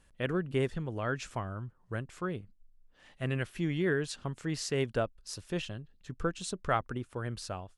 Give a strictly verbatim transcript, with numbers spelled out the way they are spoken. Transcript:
Edward gave him a large farm rent-free, and in a few years Humphrey saved up sufficient to purchase a property for himself